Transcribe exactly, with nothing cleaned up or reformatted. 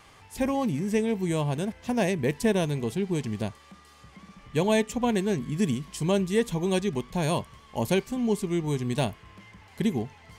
새로운 인생을 부여하는 하나의 매체라는 것을 보여줍니다. 영화의 초반에는 이들이 주만지에 적응하지 못하여 어설픈 모습을 보여줍니다. 그리고